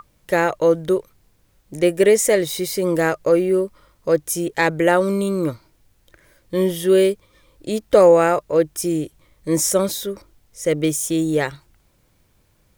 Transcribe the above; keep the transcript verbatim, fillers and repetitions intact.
ka odo degre celsius ngga oyo oti ablau ninho. Nzue itowa oti nsansu sebesie ya.